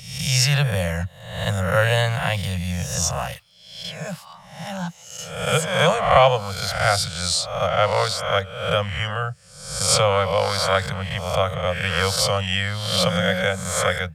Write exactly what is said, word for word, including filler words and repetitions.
easy to bear, and the burden I give you is light. Beautiful. I love it. The only problem with this passage is uh, I've always liked dumb humor, and so I've always liked it when people talk about the yoke's on you or something like that. It's like a